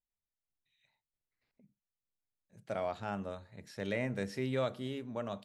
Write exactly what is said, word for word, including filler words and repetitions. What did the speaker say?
Trabajando, excelente. Sí, yo aquí, bueno,